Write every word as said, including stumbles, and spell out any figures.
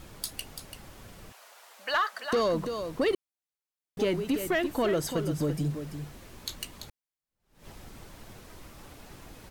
Black dog dog wey get different colors for the body.